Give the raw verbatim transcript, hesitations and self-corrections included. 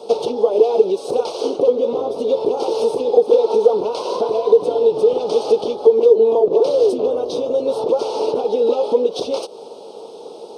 Fuck you right out of your socks. From your moms to your pops, the simple fact is I'm hot. I had to turn it down just to keep from melting my watch. See when I chill in the spot, I get love from the chick.